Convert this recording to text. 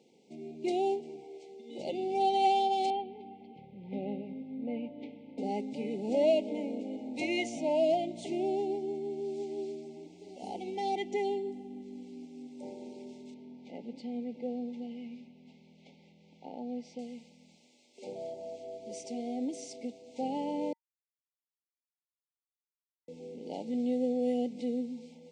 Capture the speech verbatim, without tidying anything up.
You didn't really hurt me like you hurt me. Be so untrue. I don't know what to do. Every time you go away, I always say, this time it's goodbye. Loving you the way I do.